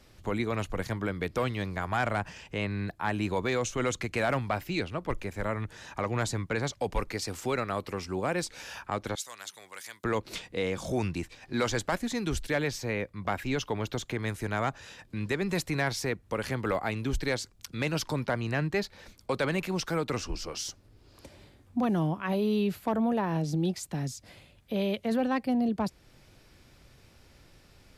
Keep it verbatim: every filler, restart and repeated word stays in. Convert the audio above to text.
polígonos, por ejemplo, en Betoño, en Gamarra, en Aligobeo, suelos que quedaron vacíos, ¿no? Porque cerraron algunas empresas o porque se fueron a otros lugares, a otras zonas, como por ejemplo eh, Jundiz. Los espacios industriales eh, vacíos, como estos que mencionaba, ¿deben destinarse, por ejemplo, a industrias menos contaminantes o también hay que buscar otros usos? Bueno, hay fórmulas mixtas. Eh, es verdad que en el pasado